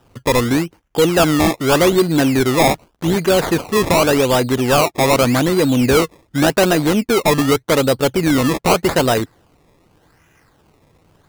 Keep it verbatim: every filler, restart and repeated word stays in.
ಇದರಲ್ಲಿ ಕೊಲ್ಲಂನ ವಲಯಿಲ್ನಲ್ಲಿರುವ ಈಗ ಶಿಸ್ತುಪಾಲಯವಾಗಿರುವ ಅವರ ಮನೆಯ ಮುಂದೆ ನಟನ ಎಂಟು ಅಡಿ ಎತ್ತರದ ಪ್ರತಿಮೆಯನ್ನು ಸ್ಥಾಪಿಸಲಾಯಿತು.